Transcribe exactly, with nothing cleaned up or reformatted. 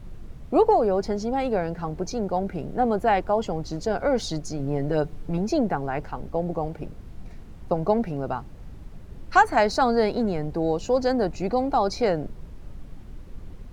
如果由陈其迈一个人扛不尽公平，那么在高雄执政二十几年的民进党来扛公不公平？总公平了吧？他才上任一年多，说真的，鞠躬道歉，